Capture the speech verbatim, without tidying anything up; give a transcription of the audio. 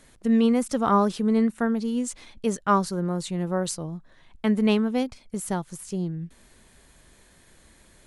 The meanest of all human infirmities is also the most universal, and the name of it is self-esteem.